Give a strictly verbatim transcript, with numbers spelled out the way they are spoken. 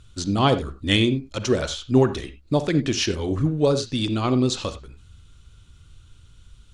There's neither name, address, nor date. Nothing to show who was the anonymous husband.